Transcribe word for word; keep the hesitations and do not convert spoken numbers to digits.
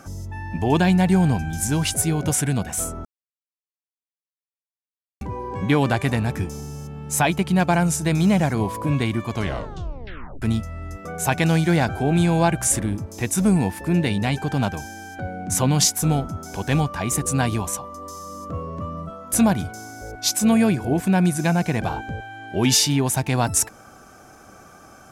膨大な量の水を必要とするのです。量だけでなく、最適なバランスでミネラルを含んでいることや、逆に酒の色や香味を悪くする鉄分を含んでいないことなど、その質もとても大切な要素。つまり質の良い豊富な水がなければ美味しいお酒は作